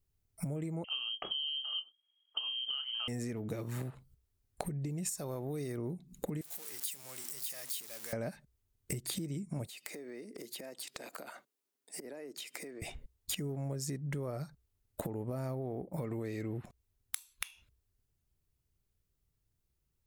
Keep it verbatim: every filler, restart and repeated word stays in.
mulimu enzirugavu. Ku ddinisa wabweru kuliko ekimuli ekya kiragala ekiri mu kikebe ekya kitaka era ekikebe kiwummuziddwa ku lubaawo olweru.